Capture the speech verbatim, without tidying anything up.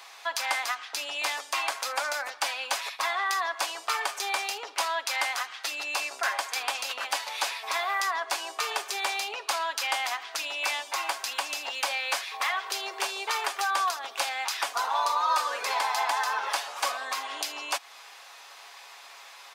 Happy, happy birthday, happy birthday, Bogger, happy birthday, happy birthday, Bogger, happy, happy birthday, happy birthday, Bogger, oh yeah, funny.